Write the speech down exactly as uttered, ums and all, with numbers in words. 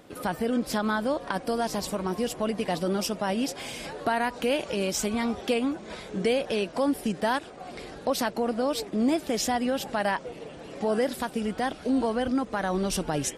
Facer un chamado a todas as formacións políticas do noso país para que eh, señan quen de eh, concitar os acordos necesarios para poder facilitar un goberno para o noso país.